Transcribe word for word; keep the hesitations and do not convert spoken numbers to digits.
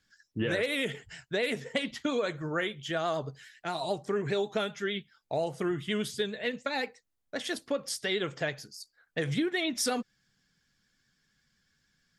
Yeah. They they they do a great job uh, all through Hill Country, all through Houston. In fact, let's just put state of Texas. If you need some